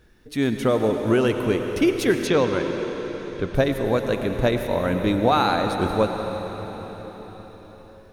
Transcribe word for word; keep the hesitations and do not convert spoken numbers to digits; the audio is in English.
Get you in trouble really quick. Teach your children to pay for what they can pay for and be wise with what